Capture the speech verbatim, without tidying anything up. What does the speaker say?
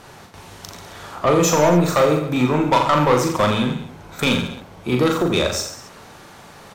آیا شما می‌خواهید بیرون با هم بازی کنیم؟ فین: ایده خوبی است.